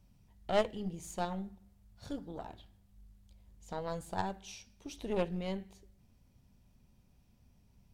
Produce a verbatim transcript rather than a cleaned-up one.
a emissão regular. São lançados posteriormente